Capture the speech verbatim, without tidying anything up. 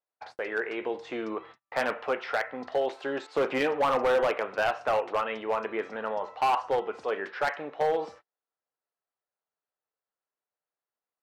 that you're able to kind of put trekking poles through. So if you didn't want to wear like a vest out running, you want to be as minimal as possible, but still your trekking poles,